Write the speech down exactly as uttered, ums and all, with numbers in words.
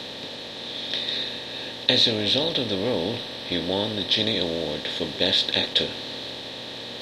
As a result of the role, he won the Genie Award for Best Actor.